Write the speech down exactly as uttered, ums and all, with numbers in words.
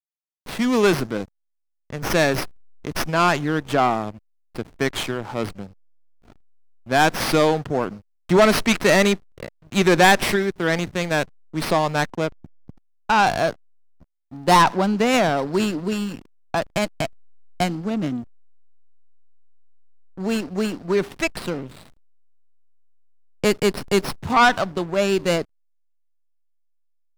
to Elizabeth and says, it's not your job to fix your husband. That's so important. Do you want to speak to any, either that truth or anything that we saw in that clip? Uh, that one there. We, we, uh, and, and women, we, we, we're fixers. It, it's, it's part of the way that